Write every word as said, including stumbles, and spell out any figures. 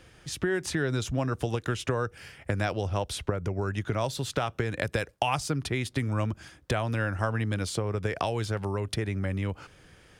spirits here in this wonderful liquor store, and that will help spread the word. You can also stop in at that awesome tasting room down there in Harmony, Minnesota. They always have a rotating menu.